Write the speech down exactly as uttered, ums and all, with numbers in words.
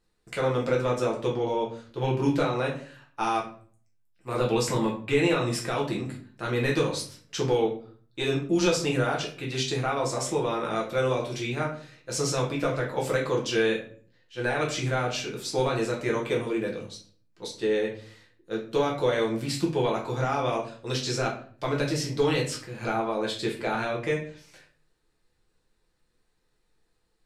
Kelemen predvádzal, to bolo, to bolo brutálne a Mladá Boleslav má geniálny scouting, tam je Nedorost, čo bol jeden úžasný hráč, keď ešte hrával za Slován a trénoval tu Říha. Ja som sa ho pýtal tak off record, že, že najlepší hráč v Slováne za tie roky, on hovorí Nedorost. Proste to, ako aj on vystupoval, ako hrával, on ešte za, pamätáte si, Donetsk hrával ešte v ká há elke.